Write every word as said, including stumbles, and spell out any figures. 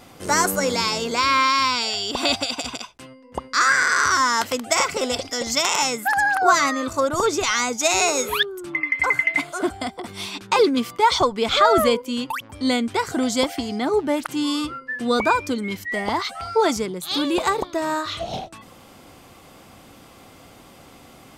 تصل إلي. آه في الداخل احتجزت وعن الخروج عجزت. المفتاح بحوزتي، لن تخرج في نوبتي. وضعت المفتاح وجلست لأرتاح.